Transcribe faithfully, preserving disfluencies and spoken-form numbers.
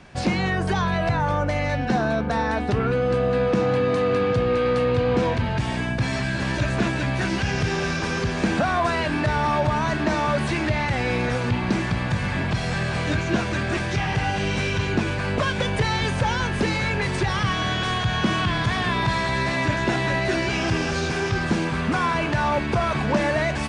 Tears lie down in the bathroom. There's nothing to lose. Oh, and no one knows your name. There's nothing to gain. But the days don't seem to change. There's nothing to lose. My notebook will explain.